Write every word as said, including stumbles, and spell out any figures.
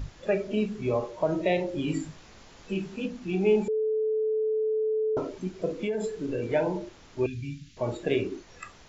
attractive your content is if it remains it appears to the young will be constrained.